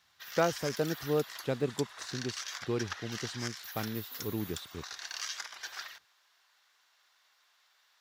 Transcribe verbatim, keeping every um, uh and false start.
شاہ سلطنت وٲژ چندرگپت سندِس دورِ حکومتس منٛز پننِس عروجس پٮ۪ٹھ۔